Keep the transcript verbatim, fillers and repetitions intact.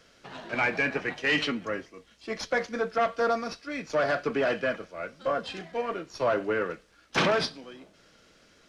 An identification bracelet. She expects me to drop dead on the street, so I have to be identified. But she bought it, so I wear it. Personally,